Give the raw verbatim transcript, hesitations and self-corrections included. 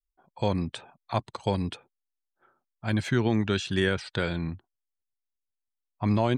und Abgrund. Eine Führung durch Leerstellen. Am neunten